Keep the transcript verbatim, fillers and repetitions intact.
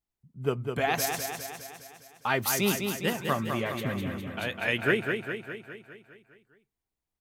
the, the best, best I've seen, I've seen from the X-Men. I, I agree. agree, agree, agree, agree, agree.